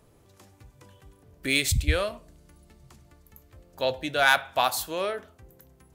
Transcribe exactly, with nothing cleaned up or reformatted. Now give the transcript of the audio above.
paste here, copy the app password,